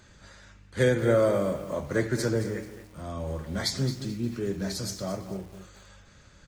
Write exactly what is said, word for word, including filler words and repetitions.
फिर ब्रेक पे चले गए और नेशनल टीवी पे नेशनल स्टार को